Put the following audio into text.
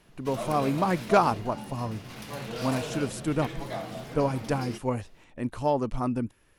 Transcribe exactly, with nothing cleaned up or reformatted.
folly, my God, what folly, when I should have stood up, though I died for it, and called upon them